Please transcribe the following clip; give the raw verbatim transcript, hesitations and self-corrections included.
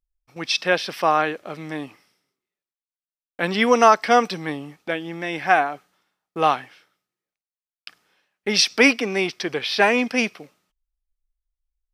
which testify of me. And ye will not come to me that ye may have life. He's speaking these to the same people